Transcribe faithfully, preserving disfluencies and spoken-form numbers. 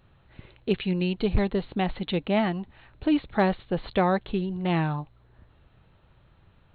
If you need to hear this message again, please press the star key now.